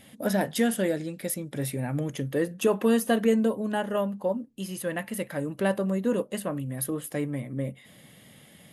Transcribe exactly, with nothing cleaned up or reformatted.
O sea, yo soy alguien que se impresiona mucho, entonces yo puedo estar viendo una rom-com y si suena que se cae un plato muy duro, eso a mí me asusta y me, me,